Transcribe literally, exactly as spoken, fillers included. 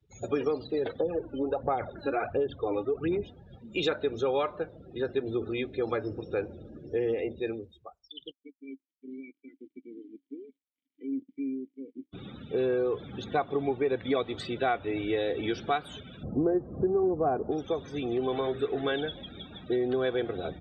Depois vamos ter a segunda parte, que será a Escola dos Rios, e já temos a horta, e já temos o rio, que é o mais importante eh, em termos de espaço. Uh, está a promover a biodiversidade e, uh, e os espaços, mas se não levar um toquezinho e uma mão humana, uh, não é bem verdade.